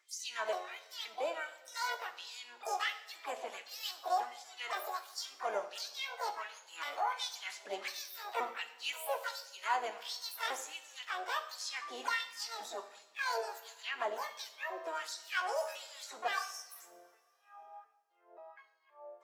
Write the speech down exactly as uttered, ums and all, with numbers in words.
sino de país entera, también que celebramos en Colombia, Bolivia, las primeras compartir felicidades, así Shakira, su sobrina, Yamal, junto a su familia y su país.